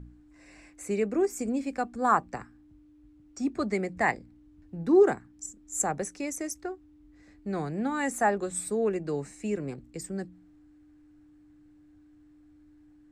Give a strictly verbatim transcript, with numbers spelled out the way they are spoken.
Cerebro significa plata, tipo de metal. Dura, ¿sabes qué es esto? No, no es algo sólido o firme, es una